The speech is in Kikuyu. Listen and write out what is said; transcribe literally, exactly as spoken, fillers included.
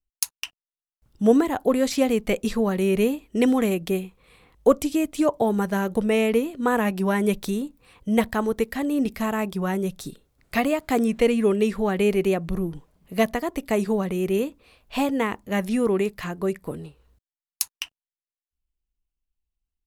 Mũmera ũrĩa ũciarĩte ihũa rĩrĩ nĩ mũrenge. Ũtigĩtio o mathangũ merĩ ma rangi wa nyeki na kamũtĩ kanini ka rangi wa nyeki karĩa kanyitĩrĩirwo nĩ ihũa rĩrĩ rĩa blue. Gatagatĩ ka ihũa rĩrĩ hena gathiũrũrĩ ka ngoikoni.